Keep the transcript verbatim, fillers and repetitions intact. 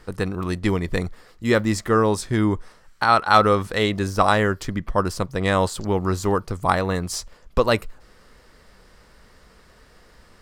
that didn't really do anything. You have these girls who, out out of a desire to be part of something else, will resort to violence. But like,